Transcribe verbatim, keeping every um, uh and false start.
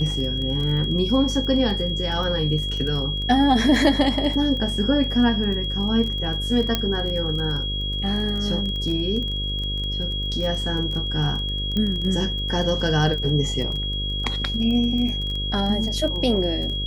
ですよね。日本食には全然合わないんですけど、あなんかすごいカラフルで可愛くて集めたくなるような食器食器屋さんとか、うんうん、雑貨とかがあるんですよ。ね、あ、じゃあショッピング